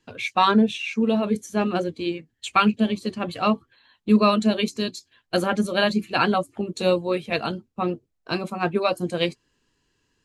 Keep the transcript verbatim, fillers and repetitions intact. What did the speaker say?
Spanischschule habe ich zusammen, also die Spanisch unterrichtet, habe ich auch Yoga unterrichtet. Also hatte so relativ viele Anlaufpunkte, wo ich halt anfang, angefangen habe, Yoga zu unterrichten.